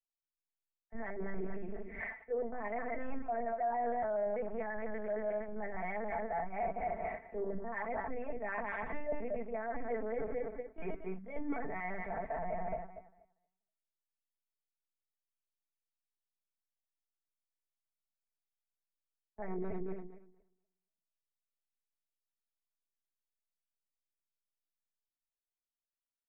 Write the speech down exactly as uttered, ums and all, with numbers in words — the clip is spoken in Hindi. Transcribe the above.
तुम्हारे विज्ञान मनाया जाता है। तुम्हारा विज्ञान दिन मनाया जाता है।